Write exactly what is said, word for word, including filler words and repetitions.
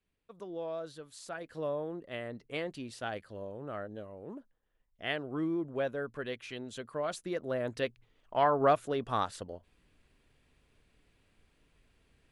of the laws of cyclone and anticyclone are known, and rude weather predictions across the Atlantic are roughly possible.